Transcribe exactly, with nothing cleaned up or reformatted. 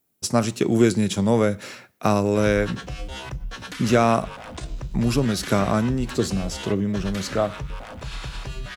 snažíte uviesť niečo nové, ale ja mužom es ká, ani nikto z nás, kto robí mužom es ká,